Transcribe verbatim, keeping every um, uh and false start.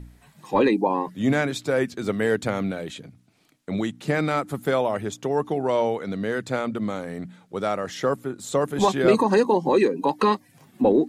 凱利話 The United States is a maritime nation, and we cannot fulfill our historical role in the maritime domain without our surface, surface ship. 美國係一個海洋國家，冇